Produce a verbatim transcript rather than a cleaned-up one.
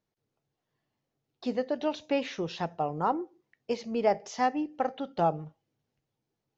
Qui de tots els peixos sap el nom, és mirat savi per tothom.